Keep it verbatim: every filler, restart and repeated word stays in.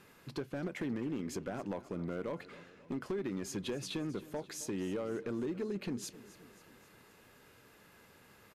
defamatory meetings about Lachlan Murdoch, including a suggestion the Fox C E O illegally conspired